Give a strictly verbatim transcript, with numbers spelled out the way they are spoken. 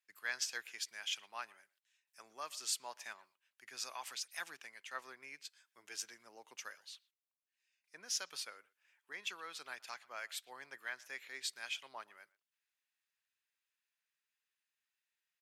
the Grand Staircase National Monument, and loves this small town because it offers everything a traveler needs when visiting the local trails. In this episode, Ranger Rose and I talk about exploring the Grand Staircase National Monument,